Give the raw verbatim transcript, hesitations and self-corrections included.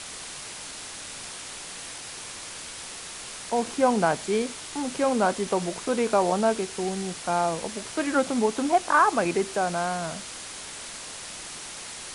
어, 기억나지? 응, 기억나지? 너 목소리가 워낙에 좋으니까, 어, 목소리로 좀 뭐 좀 해봐! 막 이랬잖아.